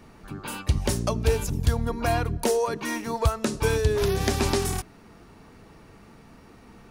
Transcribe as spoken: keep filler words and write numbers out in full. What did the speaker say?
Nesse filme eu mero coadjuvante.